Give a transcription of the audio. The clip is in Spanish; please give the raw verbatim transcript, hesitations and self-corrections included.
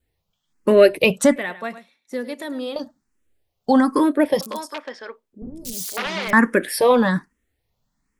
o et- etcétera, pues, sino que también uno como profesor puede formar personas